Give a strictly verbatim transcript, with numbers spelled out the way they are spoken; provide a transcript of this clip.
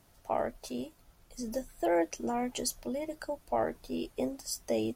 Party is the third largest political party in the state.